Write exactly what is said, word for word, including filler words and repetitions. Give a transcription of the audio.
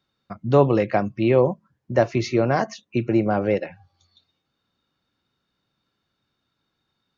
Doble campió d'aficionats i primavera.